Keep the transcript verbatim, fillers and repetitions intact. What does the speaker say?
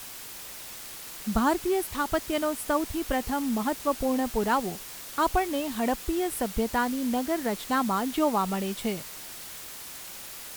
ભારતીય સ્થાપત્યનો સૌથી પ્રથમ મહત્ત્વપૂર્ણ પુરાવો આપણને હડપ્પીય સભ્યતાની નગર રચનામાં જોવા મળે છે.